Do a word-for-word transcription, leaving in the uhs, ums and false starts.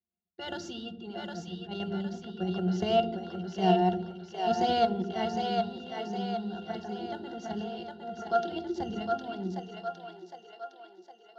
Pero sí, tiene pero sí, pero sí, puede conocer, puede conocer, no sé, no sé, no sé, apartamento que te sale, cuatro días te saldría cuatro años, saldría cuatro años, saldría cuatro años.